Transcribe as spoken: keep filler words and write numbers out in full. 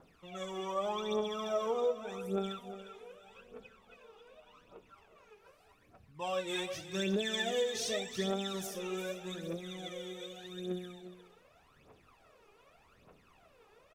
با یک دل شکسته